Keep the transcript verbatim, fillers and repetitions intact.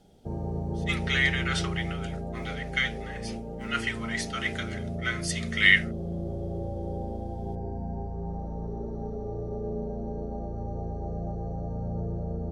Sinclair era sobrino del conde de Caithness y una figura histórica del clan Sinclair.